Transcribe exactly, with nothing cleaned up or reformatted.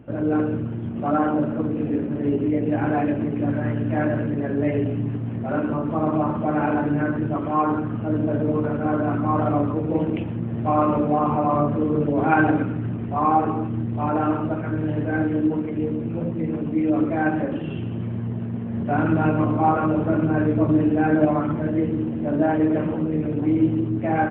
صلاة الخمس بالحديبية على نفس السماء كانت من الليل، فلما انصرف أقبل على الناس فقال: هل تدرون ماذا قال ربكم؟ قالوا: الله ورسوله أعلم. قال: قال: أصبح من عبادي المؤمن بي وكافر، فأما من قال مسمى بفضل الله ورحمته فذلك مؤمن بي كافر.